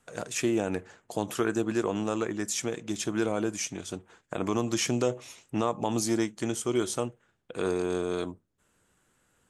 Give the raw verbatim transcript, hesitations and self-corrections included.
şey yani kontrol edebilir, onlarla iletişime geçebilir hale düşünüyorsun. Yani bunun dışında ne yapmamız gerektiğini soruyorsan